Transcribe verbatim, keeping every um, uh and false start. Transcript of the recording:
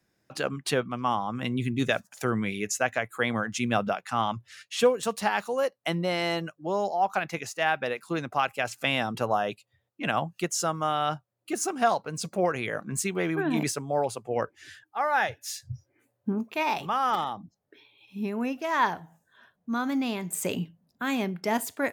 to, to my mom, and you can do that through me. It's that guy Kramer at gmail dot com. She'll, she'll tackle it, and then we'll all kind of take a stab at it, including the podcast fam, to like, you know, get some, uh, get some help and support here and see maybe we can give you some moral support. All right. Okay. Mom. Here we go. Mama Nancy, I am desperate